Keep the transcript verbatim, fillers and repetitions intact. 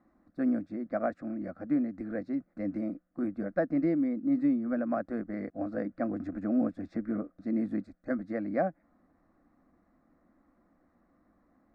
전용지 자가총리야 가도네 디그라지 덴덴 꾸이디었다 덴데미 니즈 유멜라 마토베 원사이 강군 지부종고 제비로 제니즈지 템베젤이야